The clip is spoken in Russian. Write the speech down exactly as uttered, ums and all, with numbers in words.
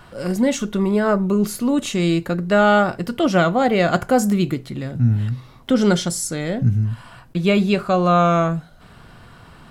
Знаешь, вот у меня был случай, когда... Это тоже авария, отказ двигателя. Mm-hmm. Тоже на шоссе. Mm-hmm. Я ехала...